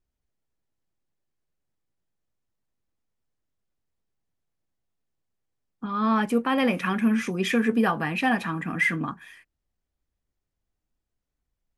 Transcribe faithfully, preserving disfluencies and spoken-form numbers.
啊，就八达岭长城是属于设施比较完善的长城是吗？